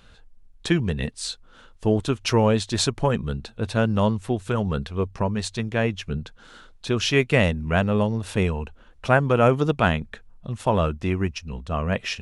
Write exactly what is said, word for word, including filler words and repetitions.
Two minutes thought of Troy's disappointment at her non-fulfillment of a promised engagement, till she again ran along the field, clambered over the bank, and followed the original direction.